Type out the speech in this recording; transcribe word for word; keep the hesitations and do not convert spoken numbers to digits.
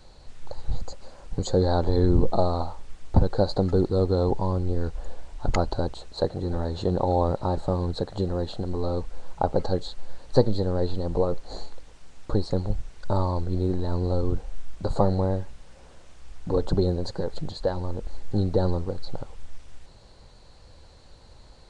Let me show you how to uh, put a custom boot logo on your iPod Touch second generation or iPhone second generation and below. iPod Touch second generation and below. Pretty simple. Um, you need to download the firmware, which will be in the description. Just download it. You need to download Red Snow.